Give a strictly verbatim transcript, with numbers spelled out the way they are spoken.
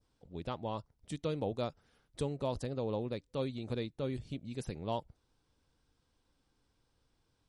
回答話絕對冇㗎，中國正喺度努力兌現佢哋對協議嘅承諾。